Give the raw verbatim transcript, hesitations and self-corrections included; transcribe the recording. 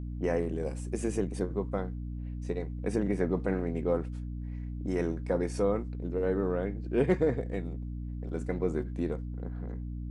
y ahí le das. Ese es el que se ocupa, sí, es el que se ocupa en el minigolf. Y el cabezón, el driver range, en, en los campos de tiro. Ajá.